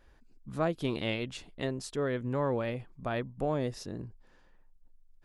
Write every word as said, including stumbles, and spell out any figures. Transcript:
Viking Age and Story of Norway by Boyesen.